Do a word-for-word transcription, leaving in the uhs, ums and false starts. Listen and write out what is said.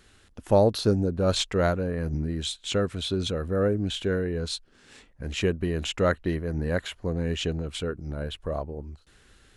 The faults in the dust strata in these surfaces are very mysterious and should be instructive in the explanation of certain ice problems.